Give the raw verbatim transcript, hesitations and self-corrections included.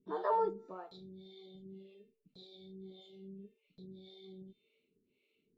Надо мы спать.